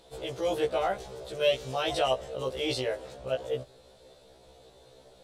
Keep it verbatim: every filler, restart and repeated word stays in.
improve the car to make my job a lot easier, but it